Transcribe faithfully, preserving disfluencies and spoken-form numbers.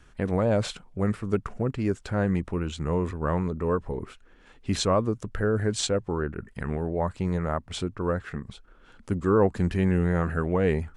And last, when for the twentieth time he put his nose around the doorpost, he saw that the pair had separated and were walking in opposite directions, the girl continuing on her way,